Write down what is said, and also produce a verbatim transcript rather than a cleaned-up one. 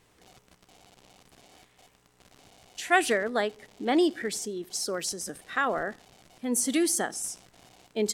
Treasure, like many perceived sources of power, can seduce us into